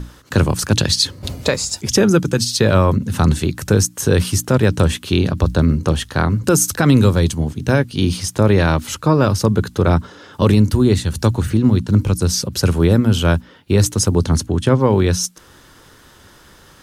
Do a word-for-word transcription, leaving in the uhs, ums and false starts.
Karwowska, cześć. Cześć. Chciałem zapytać cię o fanfic. To jest historia Tośki, a potem Tośka. To jest coming of age movie, tak? I historia w szkole osoby, która orientuje się w toku filmu i ten proces obserwujemy, że jest osobą transpłciową, jest